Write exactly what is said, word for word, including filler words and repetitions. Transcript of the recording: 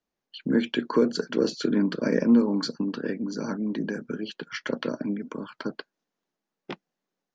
Ich möchte kurz etwas zu den drei Änderungsanträgen sagen, die der Berichterstatter eingebracht hat.